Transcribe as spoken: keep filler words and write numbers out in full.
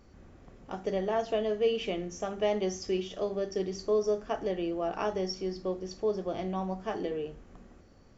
after the last renovation some vendors switched over to disposal cutlery while others used both disposable and normal cutlery